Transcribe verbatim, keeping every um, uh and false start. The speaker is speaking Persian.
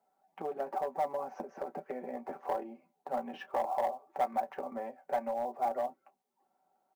دولت‌ها و مؤسسات غیرانتفاعی، دانشگاه‌ها و مجامع و نوآوران